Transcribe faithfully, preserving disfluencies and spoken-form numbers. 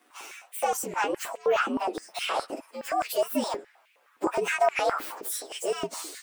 算是蛮突然的离开的。所以我觉得这也我跟他都蛮有福气，就是